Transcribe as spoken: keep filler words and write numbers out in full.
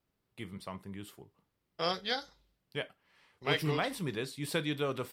give him something useful. Uh, yeah. Yeah. What reminds me of this, you said you're the, the